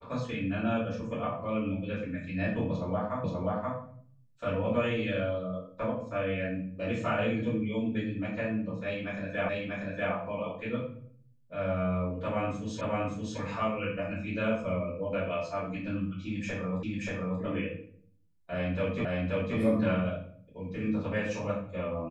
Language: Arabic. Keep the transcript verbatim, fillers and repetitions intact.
بيتلخص في ان انا بشوف الاعطال الموجوده في الماكينات وبصلحها بصلحها. فالوضع آه، طبعا فيعني بلف على رجلي طول اليوم بين المكن، لو في اي مكنه فيها اي مكنه فيها اعطال او كده. آه وطبعا في وسط طبعا في وسط الحر اللي احنا فيه ده، فالوضع بقى صعب جدا وروتيني بشكل روتيني بشكل غير مم. طبيعي. آه انت قلت آه انت قلت لي انت فاهمك. قلت لي انت طبيعه شغلك